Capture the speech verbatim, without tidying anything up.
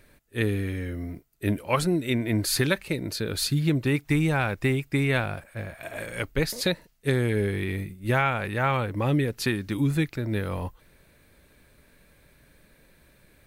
øh, en, også en, en, en selverkendelse at sige, jamen det er ikke det, jeg, det er, ikke det, jeg er, er bedst til. Øh, jeg, jeg er meget mere til det udviklende og